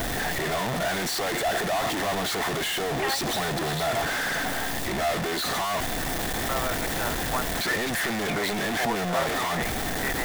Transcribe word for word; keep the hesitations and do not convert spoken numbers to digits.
You know, and it's like I could occupy myself with a show, but what's the point of doing that? You know, there's con- it's infinite, there's an infinite amount of content.